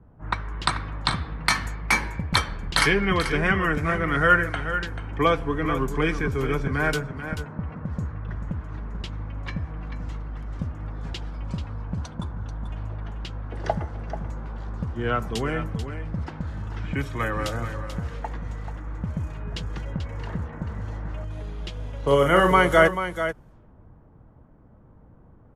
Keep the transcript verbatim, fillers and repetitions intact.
Hitting it with the hammer is not gonna hurt it. Plus, we're gonna replace it, so it doesn't matter. Get out the way. Should slide right out. So never mind, guys.